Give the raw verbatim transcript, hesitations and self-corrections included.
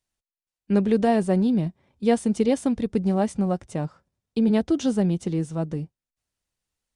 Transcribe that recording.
Наблюдая за ними, я с интересом приподнялась на локтях, и меня тут же заметили из воды.